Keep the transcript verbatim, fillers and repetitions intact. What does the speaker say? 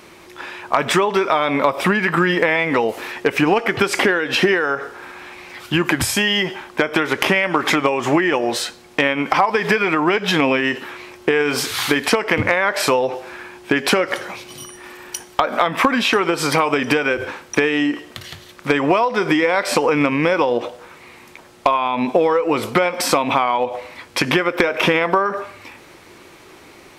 I drilled it on a three degree angle. If you look at this carriage here, you can see that there's a camber to those wheels. And how they did it originally is they took an axle, they took, I, I'm pretty sure this is how they did it. They, they welded the axle in the middle, um, or it was bent somehow to give it that camber.